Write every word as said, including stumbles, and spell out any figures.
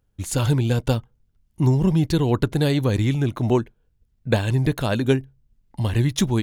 ഉത്സാഹമില്ലാത്ത നൂറ് മീറ്റർ ഓട്ടത്തിനായി വരിയിൽ നിൽക്കുമ്പോൾ ഡാനിന്റെ കാലുകൾ മരവിച്ചുപോയി.